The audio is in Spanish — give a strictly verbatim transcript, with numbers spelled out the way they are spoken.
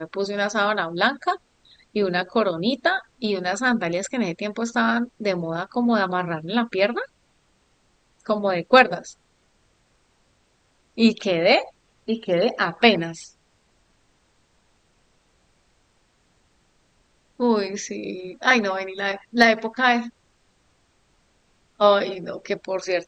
Me puse una sábana blanca y una coronita y unas sandalias que en ese tiempo estaban de moda como de amarrar en la pierna, como de cuerdas. Y quedé, y quedé apenas. Uy, sí. Ay, no, vení, la, la época de... Ay, no, que por cierto.